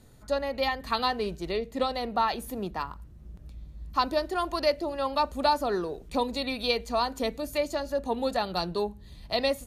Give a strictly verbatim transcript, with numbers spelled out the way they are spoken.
전에 대한 강한 의지를 드러낸 바 있습니다. 한편 트럼프 대통령과 불화설로 경질 위기에 처한 제프 세션스 법무장관도 엠에스